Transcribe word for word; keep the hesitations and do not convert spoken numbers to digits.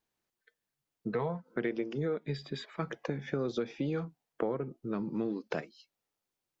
Do religio estis fakte filozofio por la multaj.